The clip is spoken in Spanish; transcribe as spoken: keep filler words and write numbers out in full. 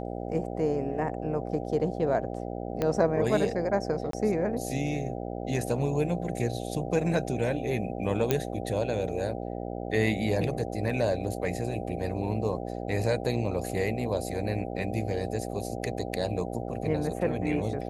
este, la- lo que quieres llevarte. Y, o sea, me Oye, parece gracioso, sí, ¿vale? sí, y está muy bueno porque es súper natural, eh, no lo había escuchado, la verdad, eh, y es lo que Sí. tienen la- los países del primer mundo, esa tecnología e innovación en, en diferentes cosas que te quedan loco porque Y el de nosotros venimos, servicios.